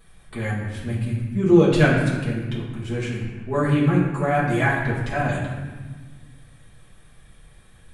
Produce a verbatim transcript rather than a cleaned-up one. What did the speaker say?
Gavin was making futile attempts to get into a position where he might grab the active Ted.